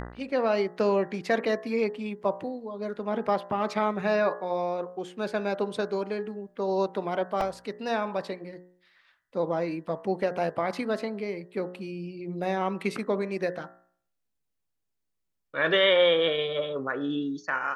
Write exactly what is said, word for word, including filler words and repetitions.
ठीक है भाई, तो टीचर कहती है कि पप्पू, अगर तुम्हारे पास पांच आम है और उसमें से मैं तुमसे दो ले लूं तो तुम्हारे पास कितने आम बचेंगे? तो भाई पप्पू कहता है पांच ही बचेंगे, क्योंकि मैं आम किसी को भी नहीं देता। अरे भाई साहब,